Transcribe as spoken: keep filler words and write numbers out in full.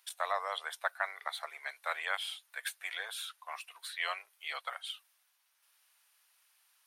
instaladas destacan las alimentarias, textiles, construcción y otras.